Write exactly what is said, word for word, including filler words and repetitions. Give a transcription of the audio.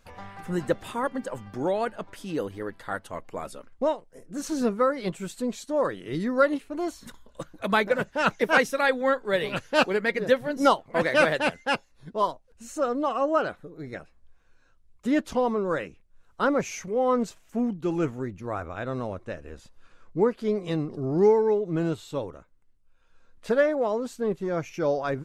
from the Department of Broad Appeal here at Car Talk Plaza. Well, this is a very interesting story. Are you ready for this? Am I going to? If I said I weren't ready, would it make a difference? No. Okay, go ahead then. Well, this is a, no, a letter we got. Dear Tom and Ray, I'm a Schwann's food delivery driver. I don't know what that is. Working in rural Minnesota. Today, while listening to your show, I